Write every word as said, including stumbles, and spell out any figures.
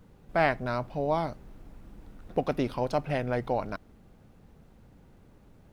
แปลกนะเพราะว่าปกติเขาจะแพลนอะไรก่อนนะ